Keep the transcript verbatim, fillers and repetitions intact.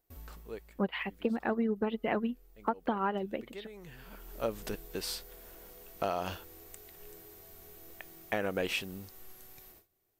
متحكمة قوي وباردة قوي، حاطة على بقية الشخص. of the, this uh, animation